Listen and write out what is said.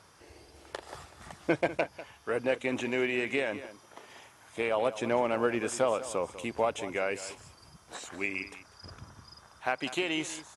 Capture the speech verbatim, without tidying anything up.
Redneck ingenuity again. Okay, I'll let you know when I'm ready to sell it, so keep watching, guys. Sweet. Happy kitties!